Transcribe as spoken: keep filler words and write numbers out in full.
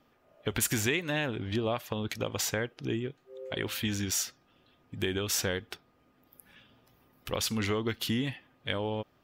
Eu pesquisei, né? Vi lá falando que dava certo, daí eu, aí eu fiz isso. E daí deu certo. Próximo jogo aqui é o